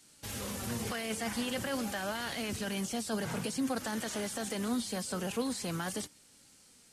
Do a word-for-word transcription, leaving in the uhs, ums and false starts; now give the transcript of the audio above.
Pues aquí le preguntaba eh, Florencia sobre por qué es importante hacer estas denuncias sobre Rusia, más después